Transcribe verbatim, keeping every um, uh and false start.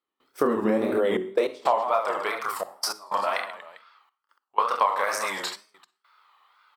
For really great. They talk about their big performances on the night. What the Buckeyes need